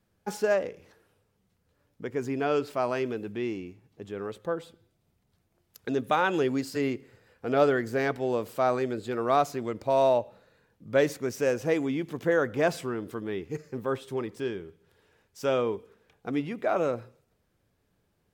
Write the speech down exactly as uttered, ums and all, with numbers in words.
I say, because he knows Philemon to be a generous person. And then finally, we see another example of Philemon's generosity when Paul basically says, hey, will you prepare a guest room for me in verse twenty-two? So, I mean, you've got to